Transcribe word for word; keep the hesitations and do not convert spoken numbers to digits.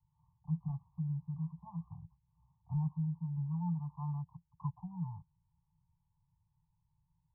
En straks verlies je de gezelligheid. En dan verlies je het bijzondere van het cocoonen.